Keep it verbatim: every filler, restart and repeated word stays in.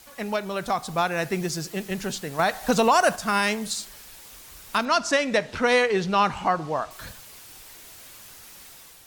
and what Miller talks about, and I think this is in- interesting, right? Because a lot of times, I'm not saying that prayer is not hard work.